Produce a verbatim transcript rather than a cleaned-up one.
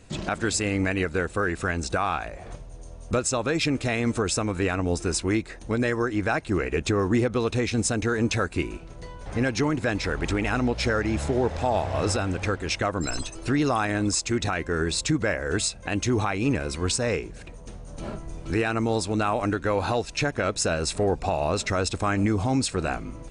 after seeing many of their furry friends die. But salvation came for some of the animals this week when they were evacuated to a rehabilitation center in Turkey. In a joint venture between animal charity Four Paws and the Turkish government, three lions, two tigers, two bears, and two hyenas were saved. The animals will now undergo health checkups as Four Paws tries to find new homes for them.